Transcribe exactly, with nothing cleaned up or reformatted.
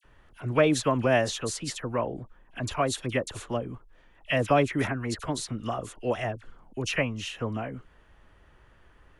And waves gone where shall cease to roll, and tides forget to flow, ere thy true Henry's constant love, or ebb, or change he'll know.